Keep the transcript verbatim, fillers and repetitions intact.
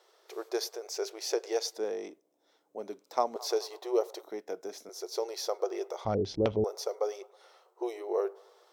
or distance, as we said yesterday, when the Talmud says you do have to create that distance, it's only somebody at the highest level and somebody who you are